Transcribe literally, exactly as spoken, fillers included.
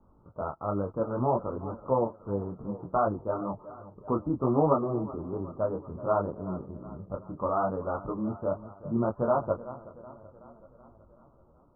al terremoto, alle due scosse principali che hanno colpito nuovamente ieri l'Italia centrale e in particolare la provincia di Macerata.